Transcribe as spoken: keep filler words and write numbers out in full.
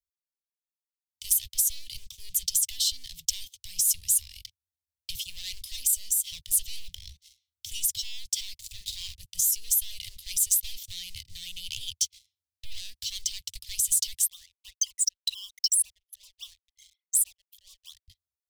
This episode includes a discussion of death by suicide. If you are in crisis, help is available. Please call, text, or chat with the Suicide and Crisis Lifeline at nine eight eight, or contact the Crisis Text Line by texting TALK to seven four one, seven four one.